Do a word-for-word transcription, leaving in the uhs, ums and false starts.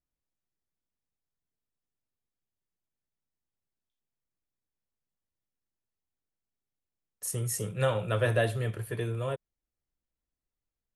Sim, sim. Não, na verdade, minha preferida não é.